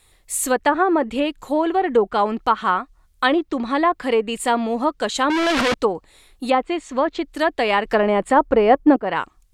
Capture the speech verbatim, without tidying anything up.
स्वतःमध्ये खोलवर डोकावून पहा आणि तुम्हाला खरेदीचा मोह कशामुळे होतो याचे स्वचित्र तयार करण्याचा प्रयत्न करा.